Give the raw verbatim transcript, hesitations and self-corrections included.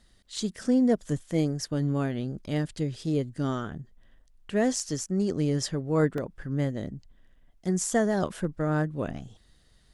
She cleaned up the things one morning after he had gone, dressed as neatly as her wardrobe permitted, and set out for Broadway.